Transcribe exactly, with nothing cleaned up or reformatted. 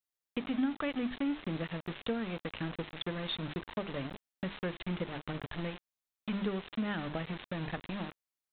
It did not greatly please him to have the story of the Countess's relations with Quadling, as first hinted at by the police, endorsed now by his friend Papillon.